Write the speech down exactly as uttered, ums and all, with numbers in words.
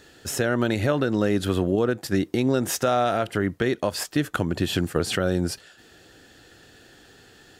The ceremony held in Leeds was awarded to the England star after he beat off stiff competition for Australians